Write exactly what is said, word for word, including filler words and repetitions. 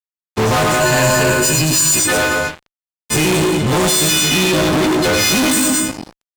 Ты носишь